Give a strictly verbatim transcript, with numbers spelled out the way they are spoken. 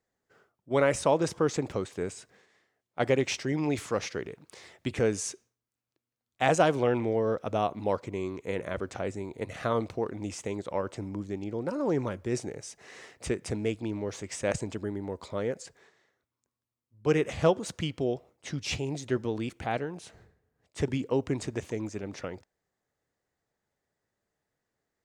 When I saw this person post this, I got extremely frustrated because as I've learned more about marketing and advertising and how important these things are to move the needle, not only in my business, to, to make me more success and to bring me more clients, but it helps people to change their belief patterns to be open to the things that I'm trying to